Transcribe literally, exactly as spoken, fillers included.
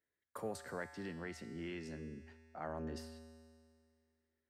course corrected in recent years and are on this